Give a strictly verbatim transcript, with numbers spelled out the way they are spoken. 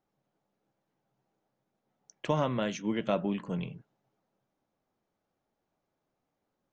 تو هم مجبوری قبول کنی.